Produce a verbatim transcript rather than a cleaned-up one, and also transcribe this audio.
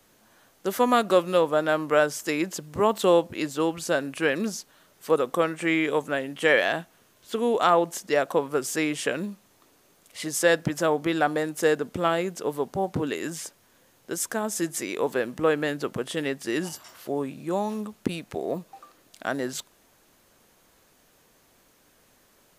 The former governor of Anambra State brought up his hopes and dreams for the country of Nigeria throughout their conversation. She said Peter Obi lamented the plight of the populace, the scarcity of employment opportunities for young people, and his